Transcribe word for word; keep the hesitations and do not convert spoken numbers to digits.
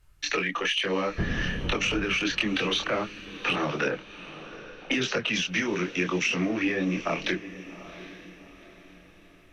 historii Kościoła, to przede wszystkim troska prawdę. Jest taki zbiór jego przemówień, artykułów.